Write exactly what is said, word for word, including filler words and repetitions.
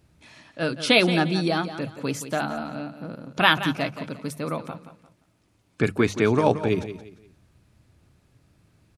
Uh, c'è una via per questa uh, pratica, ecco, per questa Europa? Per queste Europe